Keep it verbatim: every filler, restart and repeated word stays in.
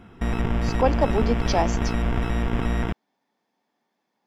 Сколько будет часть?